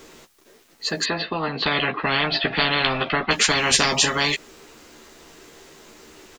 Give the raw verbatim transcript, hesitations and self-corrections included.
Successful insider crimes depended on the perpetrator's observation.